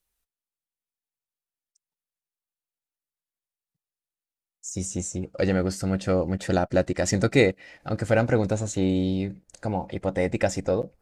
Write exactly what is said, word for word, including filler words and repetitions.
Sí, sí, sí. Oye, me gustó mucho, mucho la plática. Siento que, aunque fueran preguntas así como hipotéticas y todo,